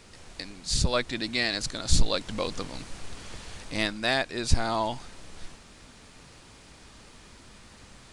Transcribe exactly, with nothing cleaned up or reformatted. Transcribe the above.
and select it again, it's going to select both of them. And that is how